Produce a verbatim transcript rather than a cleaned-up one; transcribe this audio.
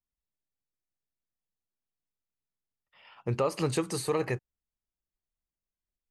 انت اصلا شفت الصوره اللي كانت